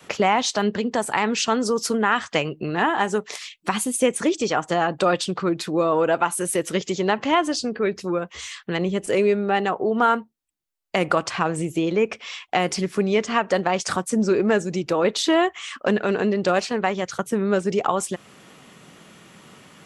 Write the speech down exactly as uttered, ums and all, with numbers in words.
clasht, dann bringt das einem schon so zum Nachdenken, ne? Also was ist jetzt richtig aus der deutschen Kultur oder was ist jetzt richtig in der persischen Kultur? Und wenn ich jetzt irgendwie mit meiner Oma, äh, Gott habe sie selig, äh, telefoniert habe, dann war ich trotzdem so immer so die Deutsche und, und, und in Deutschland war ich ja trotzdem immer so die Ausländer.